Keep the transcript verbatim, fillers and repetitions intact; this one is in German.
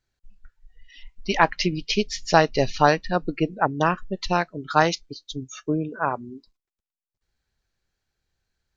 Die Aktivitätszeit der Falter beginnt am Nachmittag und reicht bis zum frühen Abend.